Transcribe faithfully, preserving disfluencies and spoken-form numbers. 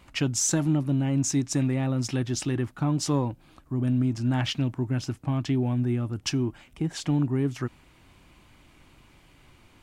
captured seven of the nine seats in the island's Legislative Council. Ruben Meade's National Progressive Party won the other two. Keith Stonegraves